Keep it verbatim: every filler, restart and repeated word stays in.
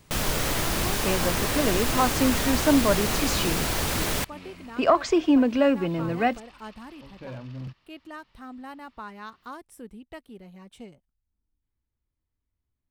Here's a capillary passing through some body tissue. The oxyhemoglobin in the red કેટલાક થાંભલાના પાયા આજ સુધી ટકી રહ્યા છે.